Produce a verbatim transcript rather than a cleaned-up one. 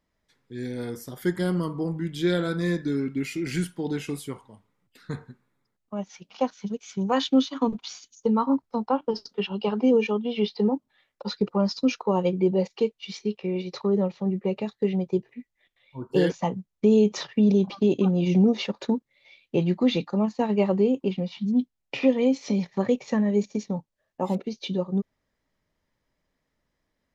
Et euh, ça fait quand même un bon budget à l'année de, de cha- juste pour des chaussures, quoi. Ouais, c'est clair, c'est vrai que c'est vachement cher. En plus, c'est marrant que t'en parles parce que je regardais aujourd'hui justement, parce que pour l'instant, je cours avec des baskets, tu sais, que j'ai trouvé dans le fond du placard que je mettais plus. Ok. Et ça détruit les pieds et mes genoux surtout. Et du coup, j'ai commencé à regarder et je me suis dit, purée, c'est vrai que c'est un investissement. Alors en plus, tu dois renouveler